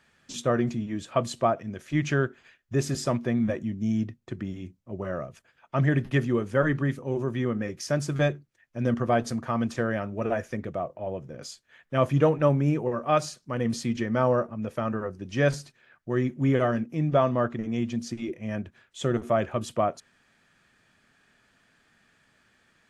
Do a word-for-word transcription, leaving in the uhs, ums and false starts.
starting to use HubSpot in the future, this is something that you need to be aware of. I'm here to give you a very brief overview and make sense of it, and then provide some commentary on what I think about all of this. Now, if you don't know me or us, my name is C J Maurer. I'm the founder of The Gist, where we are an inbound marketing agency and certified HubSpot